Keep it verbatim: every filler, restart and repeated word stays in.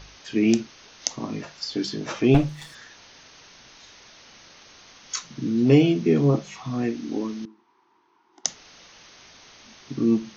three five zero zero three. Maybe I want five one. Mm.